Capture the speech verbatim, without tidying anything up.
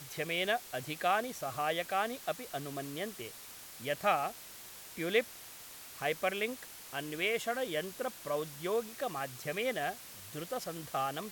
माध्यमेन अधिकानि सहायकानि अपि अनुमन्यन्ते, यथा ट्युलिप्, हैपर्लिङ्क्, अन्वेषणयन्त्रप्रौद्योगिकमाध्यमेन द्रुतसन्धानं